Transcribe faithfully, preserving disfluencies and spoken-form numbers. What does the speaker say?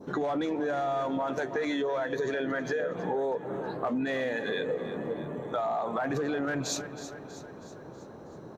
warning मान सकते हैं कि जो एंटी सोशल एलिमेंट्स है वो अपने एंटी सोशल एलिमेंट्स